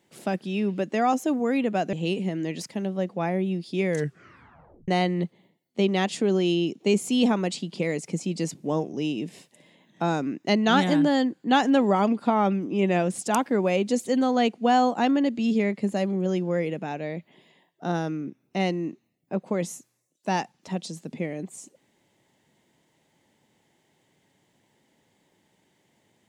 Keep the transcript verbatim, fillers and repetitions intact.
fuck you. But they're also worried about, they hate him. They're just kind of like, why are you here? And then they naturally, they see how much he cares because he just won't leave. Um, and not yeah. in the not in the rom-com, you know, stalker way, just in the like, well, I'm going to be here because I'm really worried about her. Um, and of course, that touches the parents.